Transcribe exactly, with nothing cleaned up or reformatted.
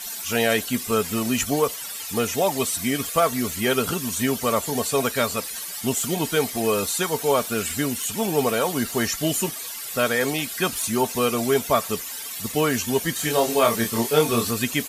Vem à equipa de Lisboa, mas logo a seguir Fábio Vieira reduziu para a formação da casa. No segundo tempo, a Seba Coates viu o segundo amarelo e foi expulso. Taremi cabeceou para o empate. Depois do apito final do árbitro, ambas as equipas